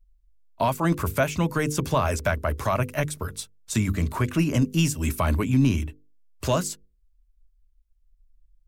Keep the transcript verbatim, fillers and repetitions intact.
Offering professional-grade supplies backed by product experts so you can quickly and easily find what you need. Plus,